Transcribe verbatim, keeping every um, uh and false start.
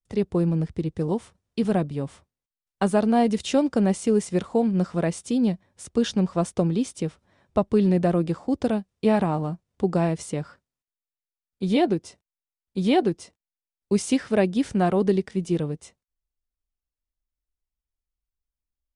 три пойманных перепелов и воробьев. Озорная девчонка носилась верхом на хворостине с пышным хвостом листьев по пыльной дороге хутора и орала, пугая всех. «Едуть! Едуть! Усіх врагів народа ликвидировать!»